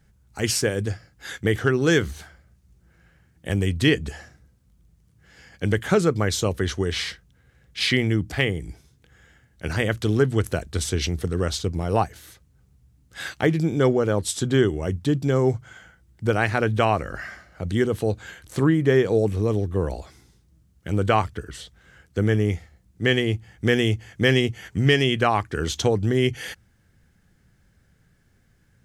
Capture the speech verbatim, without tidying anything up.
I said, "Make her live." And they did. And because of my selfish wish, she knew pain, and I have to live with that decision for the rest of my life. I didn't know what else to do. I did know that I had a daughter, a beautiful three-day-old little girl, and the doctors, the many, many, many, many, many doctors told me